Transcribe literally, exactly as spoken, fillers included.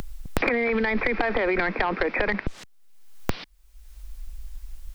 Navy nine three five Heavy, North Cal approach, Cutter.